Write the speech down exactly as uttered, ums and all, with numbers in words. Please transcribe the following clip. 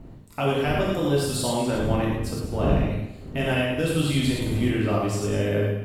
I would have like the list of songs I wanted to play, and I, this was using computers, obviously. I,